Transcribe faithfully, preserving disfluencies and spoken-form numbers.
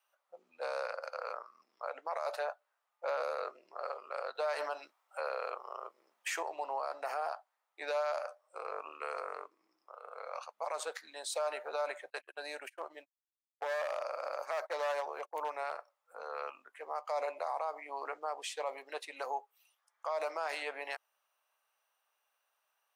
المرأة دائما شؤم، وأنها إذا برزت للإنسان فذلك نذير شؤم. وهكذا يقولون كما قال الأعرابي لما بشر بابنة له قال ما هي بنعمة